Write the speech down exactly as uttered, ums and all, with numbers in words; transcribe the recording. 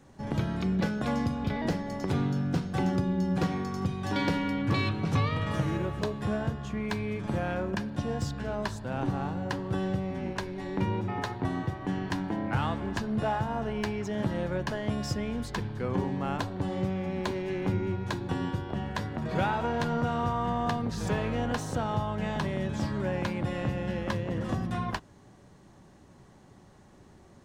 Beautiful country, coyote just crossed the highway. Mountains and valleys and everything seems to go my way. Driving along, singing a song, and it's raining.